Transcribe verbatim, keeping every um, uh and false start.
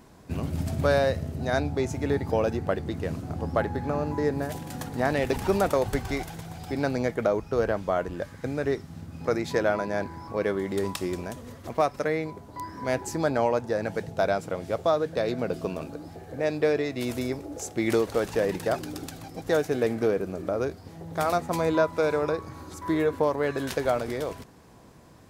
ഇപ്പോൾ ഞാൻ ബേസിക്കലി ഒരു കോളേജിൽ പഠിപ്പിക്കുകയാണ്. അപ്പോൾ പഠിപ്പിക്കണതുകൊണ്ട് തന്നെ ഞാൻ എടുക്കുന്ന ടോപ്പിക്ക് പിന്നെ നിങ്ങൾക്ക് ഡൗട്ട് വരാൻ പാടില്ല എന്നൊരു പ്രതീക്ഷയിലാണ് ഞാൻ ഓരോ വീഡിയോയും ചെയ്യുന്നത്. അപ്പോൾ അത്രയും മാക്സിമം നോളജ് അതിനെപ്പറ്റി തരാൻ ശ്രമിക്കും. അപ്പോൾ അത് ടൈം എടുക്കുന്നുണ്ട്. പിന്നെ എൻ്റെ ഒരു രീതിയും സ്പീഡും ഒക്കെ വെച്ചായിരിക്കാം അത്യാവശ്യം ലെങ്ത് വരുന്നുണ്ട്. അത് കാണാൻ സമയമില്ലാത്തവരോട് സ്പീഡ് ഫോർവേഡിലിട്ട് കാണുകയോ